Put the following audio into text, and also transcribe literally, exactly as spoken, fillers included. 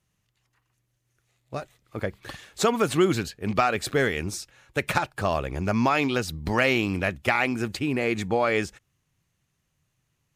What? Okay. Some of it's rooted in bad experience. The catcalling and the mindless braying that gangs of teenage boys